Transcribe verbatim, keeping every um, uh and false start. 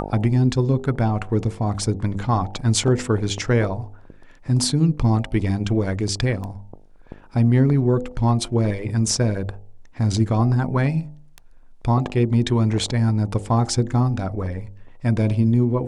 I began to look about where the fox had been caught and search for his trail, and soon Pont began to wag his tail. I merely worked Pont's way and said, "Has he gone that way?" Pont gave me to understand that the fox had gone that way, and that he knew what